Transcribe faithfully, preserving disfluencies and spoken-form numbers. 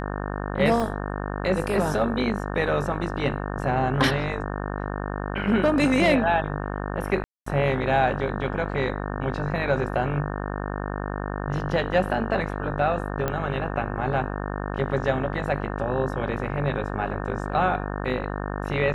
Es, No, es, ¿de qué es va? zombies, pero zombies bien. O sea, no es. Zombies En bien. general. Es que, no sé, mira, yo, yo creo que muchos géneros están. Ya, ya están tan explotados de una manera tan mala que pues ya uno piensa que todo sobre ese género es malo. Entonces, ah, eh, si ves